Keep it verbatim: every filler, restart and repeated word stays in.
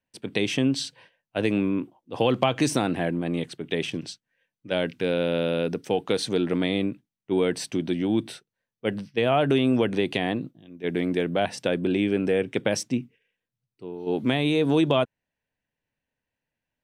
expectations. I think the whole Pakistan had many expectations that uh, the focus will remain towards to the youth. But they are doing what they can and they're doing their best. I believe in their capacity. So मैं ये वही बात